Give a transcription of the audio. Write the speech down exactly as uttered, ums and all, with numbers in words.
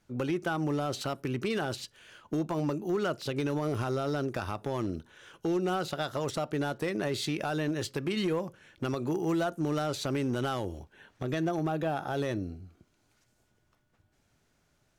Balita mula sa Pilipinas upang mag-ulat sa ginawang halalan kahapon. Una sa kakausapin natin ay si Allen Estebillo na mag-uulat mula sa Mindanao. Magandang umaga, Allen.